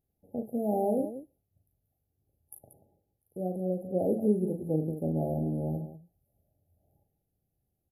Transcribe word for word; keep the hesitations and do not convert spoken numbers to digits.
Oke, okay. Yang lega aja gitu dari kenalannya.